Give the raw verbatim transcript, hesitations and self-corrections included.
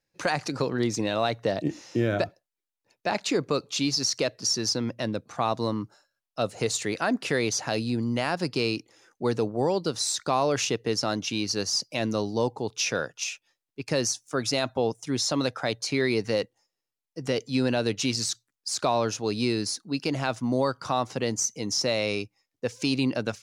Practical reasoning. I like that. Yeah. Ba- back to your book, Jesus Skepticism and the Problem of History. I'm curious how you navigate where the world of scholarship is on Jesus and the local church. Because, for example, through some of the criteria that that you and other Jesus scholars will use, we can have more confidence in, say, the feeding of the